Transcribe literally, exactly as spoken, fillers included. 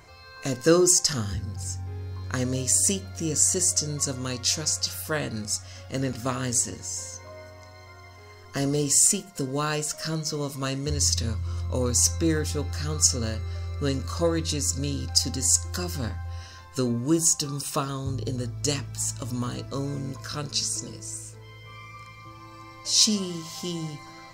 At those times, I may seek the assistance of my trusted friends and advisors. I may seek the wise counsel of my minister or a spiritual counselor who encourages me to discover the wisdom found in the depths of my own consciousness. She, he,